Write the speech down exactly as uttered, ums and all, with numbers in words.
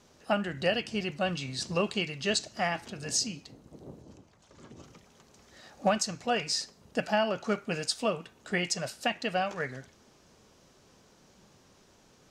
under dedicated bungees located just aft of the seat. Once in place, the paddle equipped with its float creates an effective outrigger.